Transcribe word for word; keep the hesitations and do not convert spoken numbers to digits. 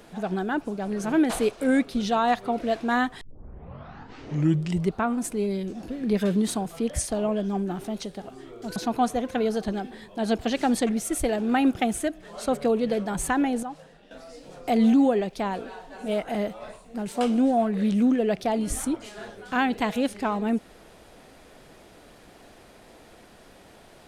le gouvernement pour garder les enfants, mais c'est eux qui gèrent complètement le... les dépenses, les, les revenus sont fixes selon le nombre d'enfants, et cetera. Donc, ils sont considérés travailleuses autonomes. Dans un projet comme celui-ci, c'est le même principe, sauf qu'au lieu d'être dans sa maison, elle loue au local. Mais euh, dans le fond, nous, on lui loue le local ici à un tarif quand même